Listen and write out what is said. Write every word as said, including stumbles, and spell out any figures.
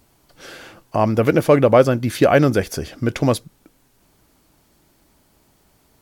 Ähm, da wird eine Folge dabei sein, die vierhunderteinundsechzig, mit Thomas